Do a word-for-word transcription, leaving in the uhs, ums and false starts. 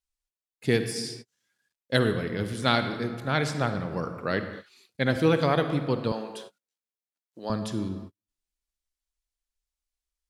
kids, everybody. If it's not, if not, it's not going to work, right? And I feel like a lot of people don't want to